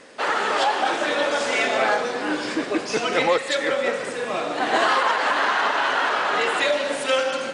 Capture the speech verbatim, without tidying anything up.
Emotivo.